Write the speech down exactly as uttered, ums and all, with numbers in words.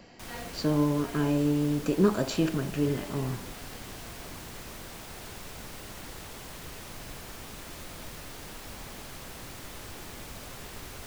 so I did not achieve my dream at all.